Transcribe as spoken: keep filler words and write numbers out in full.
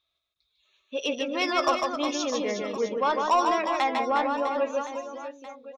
He is the middle of three children, with one older and one younger sister.